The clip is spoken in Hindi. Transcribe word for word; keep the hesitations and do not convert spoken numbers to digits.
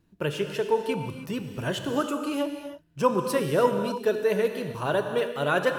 प्रशिक्षकों की बुद्धि भ्रष्ट हो चुकी है, जो मुझसे यह उम्मीद करते हैं कि भारत में अराजक